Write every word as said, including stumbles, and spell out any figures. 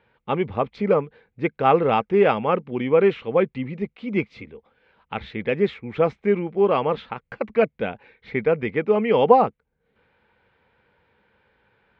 আমি ভাবছিলাম যে কাল রাতে আমার পরিবারের সবাই টিভিতে কি দেখছিল, আর সেটা যে সুস্বাস্থ্যের উপর আমার সাক্ষাৎকারটা, সেটা দেখে তো আমি অবাক!